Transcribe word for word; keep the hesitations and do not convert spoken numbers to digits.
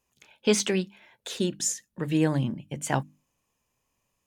History keeps revealing itself.